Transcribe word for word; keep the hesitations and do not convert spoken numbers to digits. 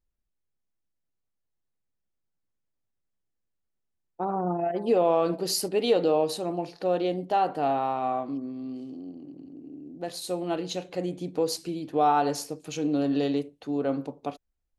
Ah, io in questo periodo sono molto orientata, mm, verso una ricerca di tipo spirituale, sto facendo delle letture un po' particolari.